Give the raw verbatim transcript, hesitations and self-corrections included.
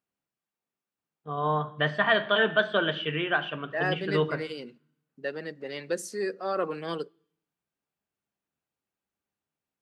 اه، ده الساحل الطيب بس ولا الشرير؟ عشان ما ده تاخدنيش في بين دوكا. البنين، ده بين البنين بس اقرب ان هو